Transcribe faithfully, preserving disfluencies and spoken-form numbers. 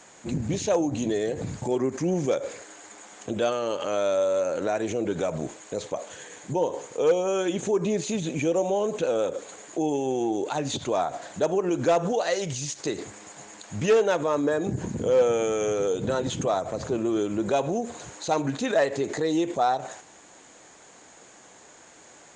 Bissau-Guinéen qu'on retrouve dans euh, la région de Gabou, n'est-ce pas? Bon, euh, il faut dire, si je remonte euh, au, à l'histoire, d'abord le Gabou a existé bien avant même euh, dans l'histoire, parce que le, le Gabou, semble-t-il, a été créé par